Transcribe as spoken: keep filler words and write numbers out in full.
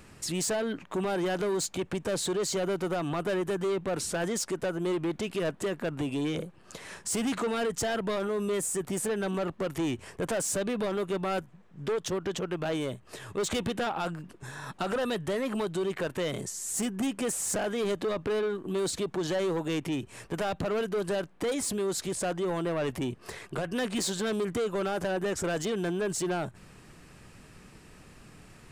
विशाल कुमार यादव, उसके पिता सुरेश यादव तथा माता रीता देवी पर साजिश के तहत मेरी बेटी की हत्या कर दी गई है। सीधी कुमारी चार बहनों में से तीसरे नंबर पर थी तथा सभी बहनों के बाद दो छोटे छोटे भाई हैं। उसके पिता अग, आगरा में दैनिक मजदूरी करते हैं। सिद्धि के शादी हेतु अप्रैल में उसकी पुजाई हो गई थी तथा फरवरी दो हज़ार तेईस में उसकी शादी होने वाली थी। घटना की सूचना मिलते ही गोनाथ थानाध्यक्ष राजीव नंदन सिन्हा